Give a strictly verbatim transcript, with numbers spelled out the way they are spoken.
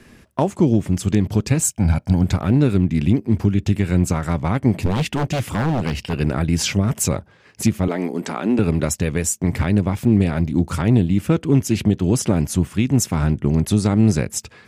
Aufgerufen zu den Protesten hatten unter anderem die linken Politikerin Sarah Wagenknecht und die Frauenrechtlerin Alice Schwarzer. Sie verlangen unter anderem, dass der Westen keine Waffen mehr an die Ukraine liefert und sich mit Russland zu Friedensverhandlungen zusammensetzt.